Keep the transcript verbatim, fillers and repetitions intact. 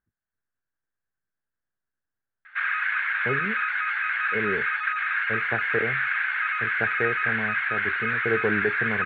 Oye, el, el café, el café tomas cappuccino, pero con leche normal.